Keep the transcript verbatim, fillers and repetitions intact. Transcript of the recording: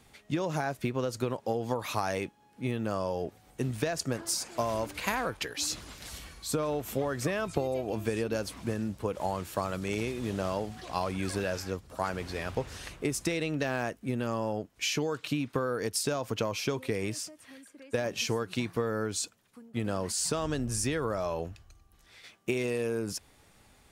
you'll have people that's going to overhype, you know, investments of characters. So, for example, a video that's been put on front of me, you know, I'll use it as the prime example, is stating that, you know, Shorekeeper itself, which I'll showcase, that Shorekeeper's, you know, summon zero is